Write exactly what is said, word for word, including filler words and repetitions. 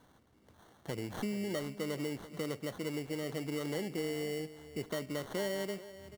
Para el fin de las, de las, de las clases mencionadas anteriormente está el placer